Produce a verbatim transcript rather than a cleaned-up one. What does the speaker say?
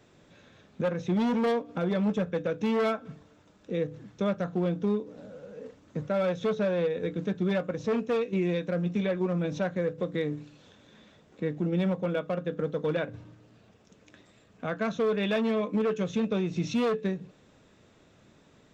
de recibirlo, había mucha expectativa, eh, toda esta juventud eh, estaba deseosa de, de que usted estuviera presente y de transmitirle algunos mensajes después que, que culminemos con la parte protocolar. Acá sobre el año mil ochocientos diecisiete,